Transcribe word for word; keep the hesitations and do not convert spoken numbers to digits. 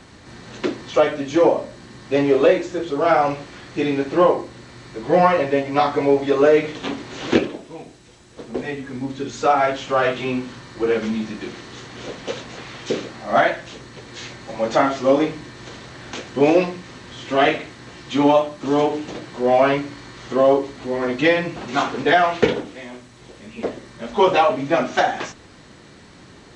strike the jaw. Then your leg slips around, hitting the throat, the groin, and then you knock him over your leg. Boom. From there you can move to the side, striking, whatever you need to do. Alright? One more time slowly. Boom, strike, jaw, throat, groin, throat, groin again, knock him down, bam, and here. And of course that will be done fast.